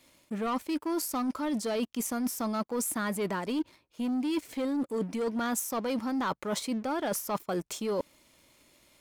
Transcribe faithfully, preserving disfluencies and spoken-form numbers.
रफीको शङ्कर जयकिसनसँगको साझेदारी हिन्दी फिल्म उद्योगमा सबैभन्दा प्रसिद्ध र सफल थियो।